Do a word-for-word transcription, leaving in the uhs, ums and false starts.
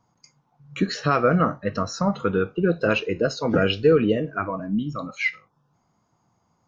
Cuxhaven est un centre de pilotage et d'assemblage d'éoliennes avant la mise en offshore.